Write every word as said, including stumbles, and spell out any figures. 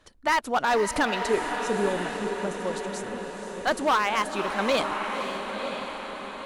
That's what I was coming to, said the old man, less boisterously. That's why I asked you to come in.